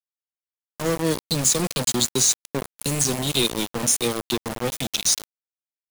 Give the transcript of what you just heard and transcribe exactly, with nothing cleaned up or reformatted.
However, in some countries this support ends immediately once they are given refugee status.